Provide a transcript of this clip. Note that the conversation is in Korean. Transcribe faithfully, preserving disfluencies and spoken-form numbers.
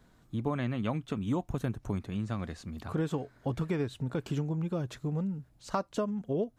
이번에는 영 점 이오 퍼센트포인트 인상을 했습니다. 그래서 어떻게 됐습니까? 기준금리가 지금은 사 점 오?